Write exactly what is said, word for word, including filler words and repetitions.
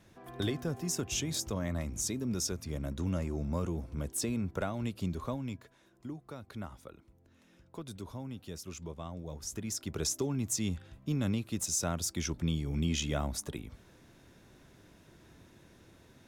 Leta tisoč šeststo enainsedemdeset je na Dunaju umrl mecen, pravnik in duhovnik Luka Knafel. Kot duhovnik je služboval v avstrijski prestolnici in na neki cesarski župniji v nižji Avstriji.